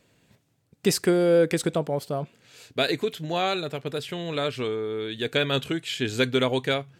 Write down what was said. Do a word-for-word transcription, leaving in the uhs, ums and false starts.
Qu'est-ce que qu'est-ce que t'en penses, toi ? Bah écoute, moi l'interprétation, là, je... il y a quand même un truc chez Zach de la Roca